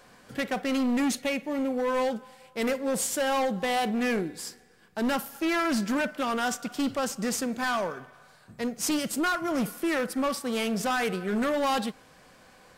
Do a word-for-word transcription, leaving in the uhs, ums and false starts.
Pick up any newspaper in the world, and it will sell bad news. Enough fear is dripped on us to keep us disempowered. And see, it's not really fear, it's mostly anxiety. Your neurological